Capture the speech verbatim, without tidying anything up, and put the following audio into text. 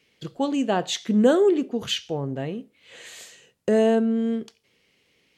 qualidades que não lhe correspondem, um,